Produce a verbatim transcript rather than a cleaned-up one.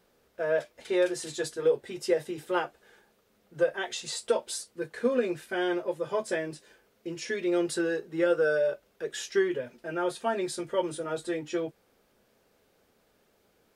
uh, here this is just a little P T F E flap that actually stops the cooling fan of the hot end intruding onto the, the other extruder. And I was finding some problems when I was doing dual